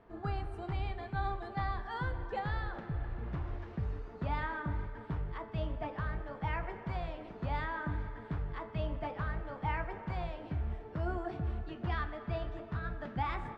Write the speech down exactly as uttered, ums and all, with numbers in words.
윗소리는 너무나 웃겨. Yeah, I think that I know everything. Yeah, I think that I know everything. Ooh, you got me thinking I'm the best.